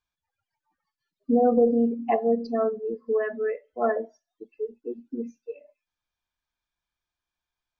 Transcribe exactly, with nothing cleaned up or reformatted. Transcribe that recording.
Nobody'd ever tell you whoever it was because they'd be scared.